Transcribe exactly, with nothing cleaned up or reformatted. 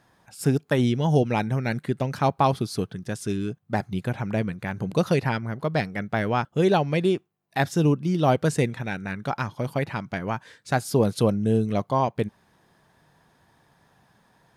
ซื้อตีเมื่อโฮมรันเท่านั้นคือต้องเข้าเป้าสุดๆถึงจะซื้อแบบนี้ก็ทำได้เหมือนกันผมก็เคยทำครับก็แบ่งกันไปว่าเฮ้ยเราไม่ได้absolutely หนึ่งร้อยเปอร์เซ็นต์ ขนาดนั้นก็อ่ะค่อยๆทำไปว่าสัดส่วนส่วนหนึ่งแล้วก็เป็น